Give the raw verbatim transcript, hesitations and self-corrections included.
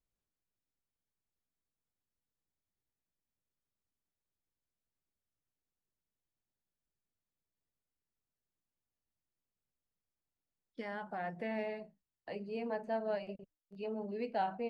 क्या बात है। ये मतलब ये मूवी भी काफी